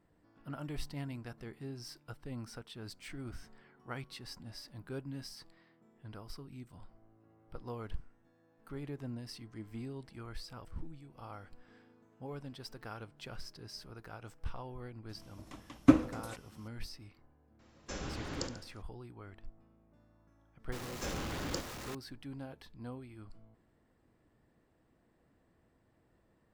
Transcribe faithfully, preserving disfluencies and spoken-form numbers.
An understanding that there is a thing such as truth, righteousness, and goodness, and also evil. But Lord, greater than this, you revealed yourself, who you are, more than just the God of justice or the God of power and wisdom, but the God of mercy, because you've given us your holy word. I pray, Lord, that those who do not know you